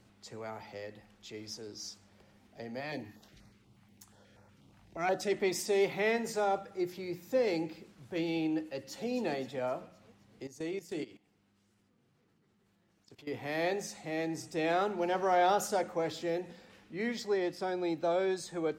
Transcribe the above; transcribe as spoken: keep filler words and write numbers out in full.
to our head, Jesus. Amen. All right, T P C, hands up if you think being a teenager is easy. So a few hands, hands down. Whenever I ask that question, usually it's only those who are